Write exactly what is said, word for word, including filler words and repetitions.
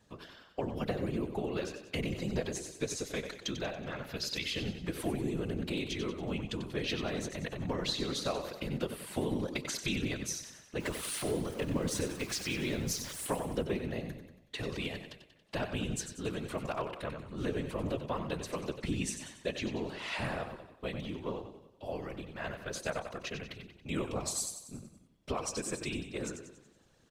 or whatever your goal is, anything that is specific to that manifestation, before you even engage, you're going to visualize and immerse yourself in the full experience, like a full immersive experience from the beginning till the end. That means living from the outcome, living from the abundance, from the peace that you will have when you will already manifest that opportunity. Neuroplasticity is